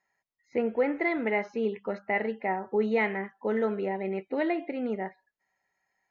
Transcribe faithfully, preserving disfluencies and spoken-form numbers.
Se encuentra en Brasil, Costa Rica, Guyana, Colombia, Venezuela y Trinidad.